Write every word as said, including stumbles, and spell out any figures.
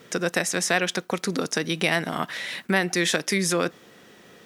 tudod, Tesztvárost, akkor tudod, hogy igen, a mentős, a tűzolt,